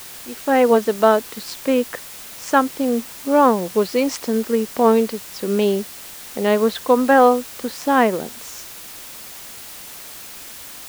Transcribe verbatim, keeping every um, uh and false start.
If I was about to speak, something wrong was instantly pointed to me, and I was compelled to silence.